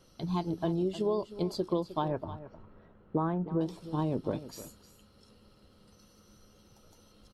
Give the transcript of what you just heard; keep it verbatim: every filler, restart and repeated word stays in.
and had an unusual integral firebox lined with fire bricks.